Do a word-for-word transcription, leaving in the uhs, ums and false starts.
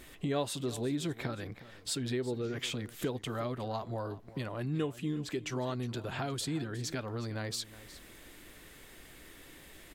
He also does laser cutting, so he's able to actually filter out a lot more, you know, and no fumes get drawn into the house either. He's got a really nice